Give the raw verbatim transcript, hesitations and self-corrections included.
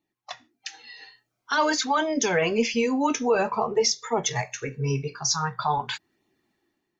I was wondering if you would work on this project with me because I can't